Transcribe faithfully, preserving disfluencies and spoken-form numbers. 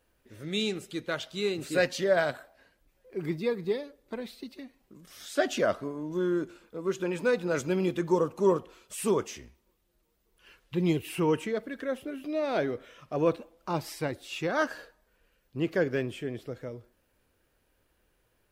В Минске, Ташкенте. В Сочах. Где-где, простите? В Сочах. Вы, вы что, не знаете наш знаменитый город-курорт Сочи? Да нет, Сочи я прекрасно знаю. А вот о Сочах никогда ничего не слыхал.